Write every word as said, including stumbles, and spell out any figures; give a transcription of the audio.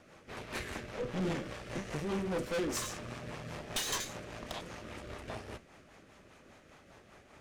In my face.